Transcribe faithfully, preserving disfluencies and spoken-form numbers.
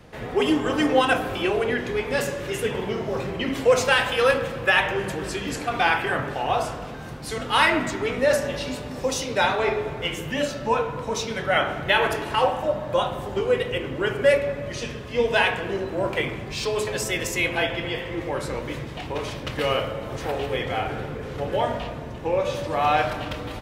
What you really want to feel when you're doing this is the glute working. When you push that heel in, that glute's working. So you just come back here and pause. So when I'm doing this and she's pushing that way, it's this foot pushing in the ground. Now it's powerful but fluid and rhythmic. You should feel that glute working. Shoulder's going to stay the same height. Give me a few more. So it'll be push, good. Control the way back. One more. Push, drive.